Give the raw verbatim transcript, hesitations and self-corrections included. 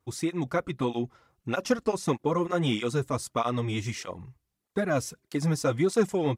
siedmu kapitolu, načrtol som porovnanie Jozefa s pánom Ježišom. Teraz, keď sme sa v Jozefovom